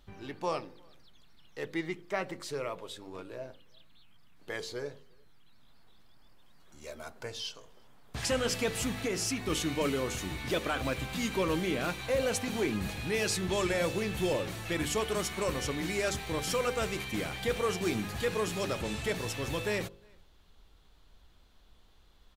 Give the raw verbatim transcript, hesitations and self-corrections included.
Λοιπόν, επειδή κάτι ξέρω από συμβόλαια, πέσε για να πέσω. Ξανασκέψου και εσύ το συμβόλαιό σου. Για πραγματική οικονομία, έλα στη Wind. Νέα συμβόλαια Wind World. Περισσότερος χρόνος ομιλίας προς όλα τα δίκτυα. Και προς Wind, και προς Vodafone, και προς Cosmote.